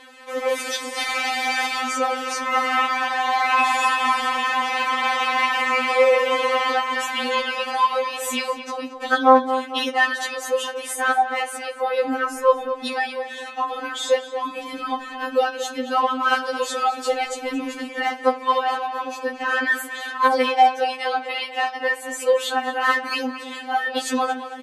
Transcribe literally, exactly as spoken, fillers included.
I da će slušati samo pesme koje u nas obukivaju ovo naše pomiljeno na godišnje doma, dodušom će nećete nužni pretopove ono što je danas, ali eto idela prilika da se sluša radi. Mi ćemo